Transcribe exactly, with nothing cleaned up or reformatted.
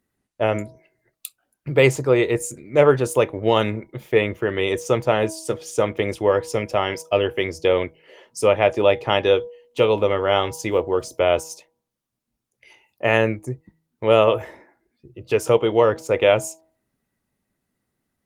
Um, basically, it's never just like one thing for me. It's sometimes some, some things work, sometimes other things don't. So I had to like kind of juggle them around, see what works best. And well, just hope it works, I guess.